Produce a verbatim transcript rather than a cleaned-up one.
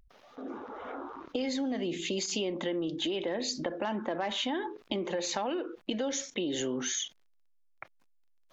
És un edifici entre mitgeres de planta baixa, entresòl i dos pisos.